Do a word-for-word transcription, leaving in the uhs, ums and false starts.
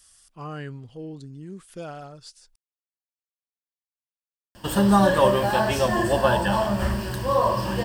I'm holding you fast. 我升到高中跟比较不过来讲。